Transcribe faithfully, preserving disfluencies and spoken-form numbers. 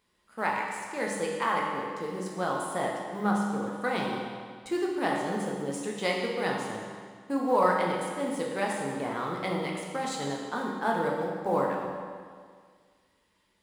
cracked scarcely adequate to his well-set, muscular frame, to the presence of Mister Jacob Remsen, who wore an expensive dressing gown and an expression of unutterable boredom.